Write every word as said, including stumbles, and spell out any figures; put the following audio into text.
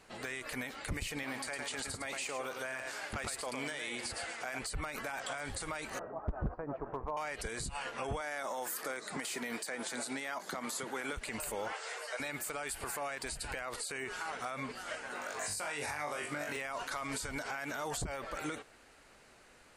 the commissioning intentions to make sure that they're based on needs, and to make that um, to make potential providers aware of the commissioning intentions and the outcomes that we're looking for, and then for those providers to be able to um, say how they've met the outcomes, and, and also look